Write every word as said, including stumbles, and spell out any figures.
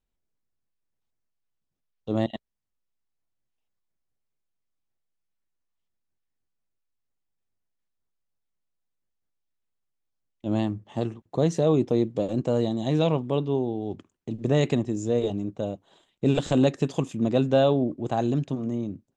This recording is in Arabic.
تمام. تمام، حلو، كويس أوي. طيب أنت يعني عايز أعرف برضو البداية كانت إزاي؟ يعني أنت إيه اللي خلاك تدخل في المجال ده و... وتعلمته منين؟